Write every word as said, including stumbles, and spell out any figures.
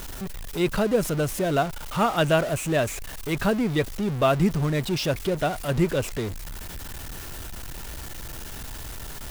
एखाद्या सदस्याला हा आजार असल्यास एखादी व्यक्ती बाधित होण्याची शक्यता अधिक असते.